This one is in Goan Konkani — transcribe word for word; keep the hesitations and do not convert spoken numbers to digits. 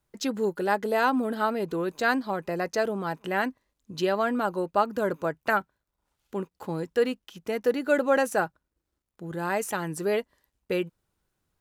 जेवणाची भूक लागल्या म्हूण हांव येदोळच्यान होटॅलाच्या रूमांतल्यान जेवण मागोवपाक धडपडटां, पूण खंय तरी कितें तरी गडबड आसा. पुराय सांजवेळ पेड्ड्यार जाल्लें दिसता.